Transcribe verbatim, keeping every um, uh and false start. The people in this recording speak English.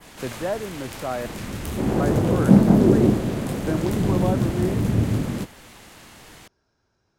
the dead in Messiah by word, then we will ever be.